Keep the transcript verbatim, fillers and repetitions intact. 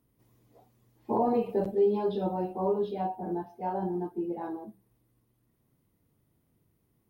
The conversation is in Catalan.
Fou amic de Plini el Jove i fou elogiat per Marcial en un epigrama.